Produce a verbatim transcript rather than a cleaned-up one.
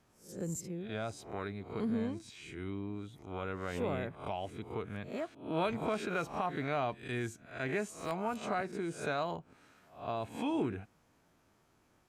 into. Yeah, sporting equipment, mm-hmm. shoes, whatever sure. I need, golf equipment. Yep. One question that's popping up is, I guess someone tried to sell uh, food.